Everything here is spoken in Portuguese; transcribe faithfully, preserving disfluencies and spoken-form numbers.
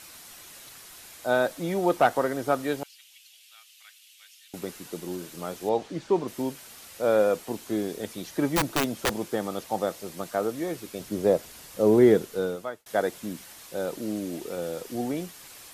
Uh, e o ataque organizado de hoje vai ser muito voltado para aquilo que vai ser o Benfica Bruges mais logo. E, sobretudo, uh, porque, enfim, escrevi um bocadinho sobre o tema nas conversas de bancada de hoje. E quem quiser ler, uh, vai ficar aqui uh, o, uh, o link.